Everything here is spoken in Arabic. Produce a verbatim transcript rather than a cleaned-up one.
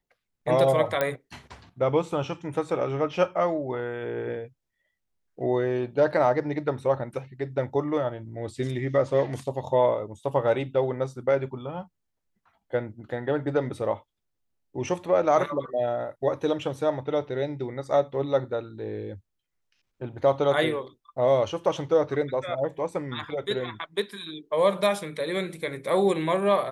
انت اتفرجت اه، على ايه؟ ده بص انا شفت مسلسل اشغال شقه و... وده كان عاجبني جدا بصراحه، كان ضحك جدا كله يعني. الممثلين اللي فيه بقى سواء مصطفى خ... مصطفى غريب ده والناس اللي بقى دي كلها، كان كان جامد جدا بصراحه. وشفت بقى اللي عارف اه، لما وقت لام شمسية لما طلع ترند والناس قعدت تقول لك ده ال- البتاع طلع ترند. ايوه. اه شفته عشان طلع ترند، اصلا عرفته اصلا انا من طلع حبيت انا ترند. حبيت الحوار ده عشان تقريبا دي كانت اول مره